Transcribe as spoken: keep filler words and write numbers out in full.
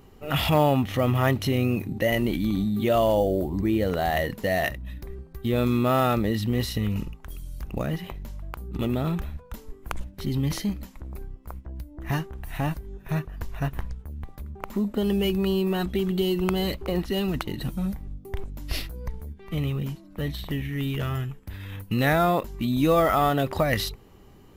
home from hunting, then yo realize that your mom is missing. What? My mom? She's missing? Ha ha ha ha. Who's gonna make me my baby days and sandwiches, huh? Anyways, let's just read on. Now you're on a quest.